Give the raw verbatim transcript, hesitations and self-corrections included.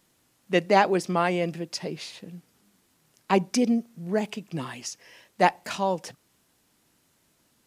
that that was my invitation. I didn't recognize that call to